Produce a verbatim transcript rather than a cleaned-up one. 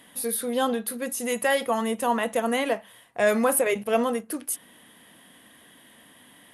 Je me souviens de tout petits détails quand on était en maternelle. Euh, moi, ça va être vraiment des tout petits